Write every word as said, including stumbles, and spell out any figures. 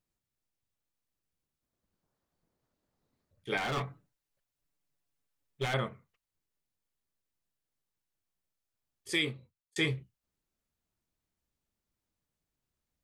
Claro, claro. Sí, sí.